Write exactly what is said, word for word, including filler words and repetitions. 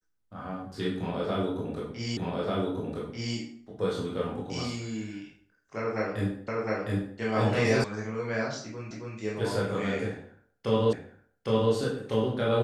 Ajá, sí, como es algo como que, Y, como es algo como que y, puedes ubicar un poco más. y, claro, claro, En- claro, claro. en- Yo me hago una idea entonces, con ese ejemplo que me das, tipo, tipo entiendo más o menos que... exactamente, todo, todo, se- todo, cada